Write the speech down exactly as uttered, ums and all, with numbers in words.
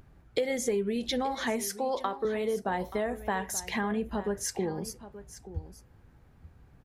It is a regional high school operated by Fairfax County Public Schools.